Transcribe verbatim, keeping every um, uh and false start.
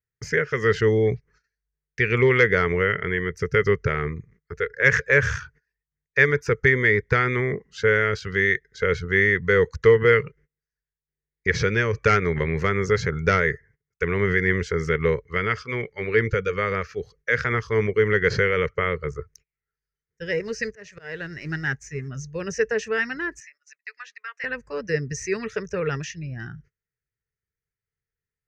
השיח הזה שהוא תרלו לגמרי, אני מצטט אותם, איך, איך הם מצפים מאיתנו שהשביעי, שהשביעי באוקטובר ישנה אותנו במובן הזה של די, אתם לא מבינים שזה לא, ואנחנו אומרים את הדבר ההפוך, איך אנחנו אמורים לגשר על הפער הזה? תראה, אם עושים את ההשוואה עם הנאצים, אז בואו נעשה את ההשוואה עם הנאצים, זה בדיוק מה שדיברתי עליו קודם, בסיום מלחמת העולם השנייה,